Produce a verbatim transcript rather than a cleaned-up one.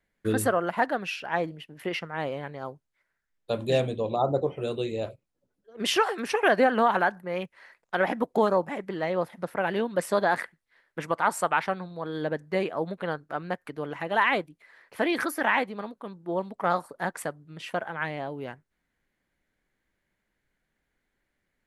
خسر ولا حاجه مش عادي، مش بيفرقش معايا يعني، او طب مش جامد والله، عندك روح رياضيه يعني. مش روح مش روح رياضيه، اللي هو على قد ما ايه، انا بحب الكوره وبحب اللعيبه وبحب اتفرج عليهم، بس هو ده اخري. مش بتعصب عشانهم ولا بتضايق او ممكن ابقى منكد ولا حاجه، لا عادي. الفريق خسر عادي، ما انا ممكن ب- بكره هخ- هكسب، مش فارقه معايا قوي يعني.